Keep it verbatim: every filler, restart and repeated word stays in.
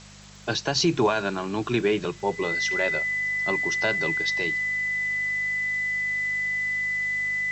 Està situada en el nucli vell del poble de Sureda, al costat del castell.